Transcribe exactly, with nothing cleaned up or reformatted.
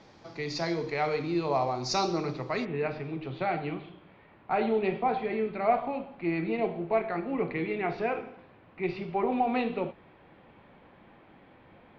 que es algo que ha venido avanzando en nuestro país desde hace muchos años. Hay un espacio, hay un trabajo que viene a ocupar canguros, que viene a hacer que si por un momento